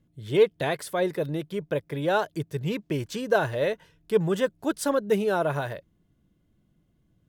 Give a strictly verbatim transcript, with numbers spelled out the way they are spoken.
ये tax file करने की प्रक्रिया इतनी पेचीदा है कि मुझे कुछ समझ नहीं आ रहा है!